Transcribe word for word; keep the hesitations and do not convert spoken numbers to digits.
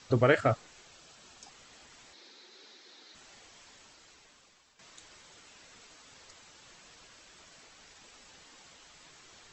tu pareja.